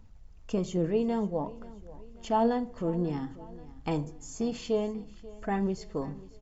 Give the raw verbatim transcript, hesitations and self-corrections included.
Casuarina Walk, Jalan Kurnia, and Xishan Primary School.